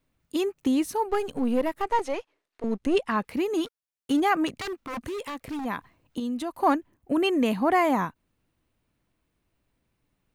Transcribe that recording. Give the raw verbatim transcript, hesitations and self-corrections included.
ᱤᱧ ᱛᱤᱥᱦᱚᱸ ᱵᱟᱹᱧ ᱩᱭᱦᱟᱹᱨ ᱟᱠᱟᱫᱟ ᱡᱮ ᱯᱩᱛᱷᱤ ᱟᱠᱷᱨᱤᱧᱤᱡ ᱤᱧᱟᱹᱜ ᱢᱤᱫᱴᱟᱝ ᱯᱩᱛᱷᱤᱭ ᱟᱹᱠᱷᱨᱤᱧᱟ ᱤᱧ ᱡᱚᱠᱷᱚᱱ ᱩᱱᱤᱧ ᱱᱮᱦᱚᱨ ᱟᱭᱟ ᱾